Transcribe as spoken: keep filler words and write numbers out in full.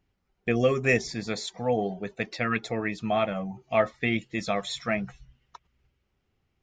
Below this is a scroll with the territory's motto, "Our faith is our strength".